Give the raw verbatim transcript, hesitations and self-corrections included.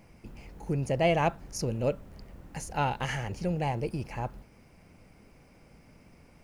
คุณจะได้รับส่วนลดอาหารที่โรงแรมได้อีกครับ